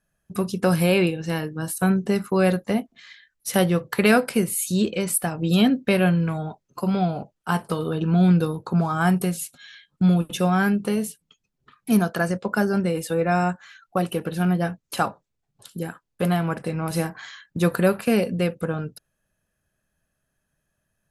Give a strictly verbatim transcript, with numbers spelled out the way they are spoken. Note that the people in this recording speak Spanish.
un poquito heavy, o sea, es bastante fuerte. O sea, yo creo que sí está bien, pero no como a todo el mundo, como antes, mucho antes, en otras épocas donde eso era cualquier persona ya, chao, ya, pena de muerte, no, o sea, yo creo que de pronto